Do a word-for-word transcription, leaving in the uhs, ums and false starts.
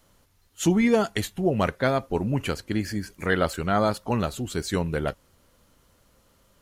Su vida estuvo marcada por muchas crisis relacionadas con la sucesión de la